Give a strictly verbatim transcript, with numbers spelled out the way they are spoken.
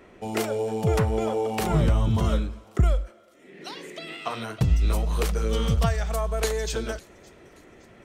يا مان أنا نوخذ طايح رابريش